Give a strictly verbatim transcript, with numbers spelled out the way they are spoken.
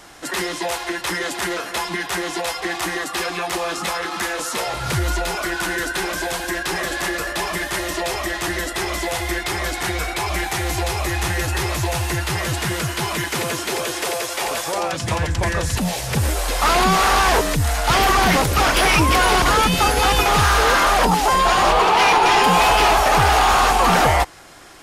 Clears up, it clears, clear. Me clears up, it clears, clear. Your words nightmares. So clears up, it clears, clears up, it clears, clear. Me clears up, it clears, clears up, it clears, clear. Me clears up, it clears, clears up, it clears, clear. Me clears, clears, clears, clears, nightmares. Oh! Oh my fucking god! Oh!